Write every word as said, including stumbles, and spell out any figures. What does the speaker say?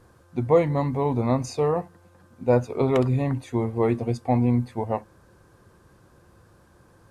The boy mumbled an answer that allowed him to avoid responding to her.